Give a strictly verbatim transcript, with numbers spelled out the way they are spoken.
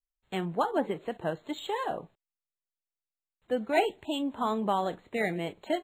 And what was it supposed to show? The Great Ping Pong Ball experiment took